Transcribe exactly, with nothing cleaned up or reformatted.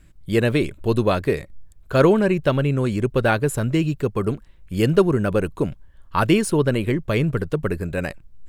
எனவே, பொதுவாக, கரோனரி தமனி நோய் இருப்பதாக சந்தேகிக்கப்படும் எந்தவொரு நபருக்கும் அதே சோதனைகள் பயன்படுத்தப்படுகின்றன.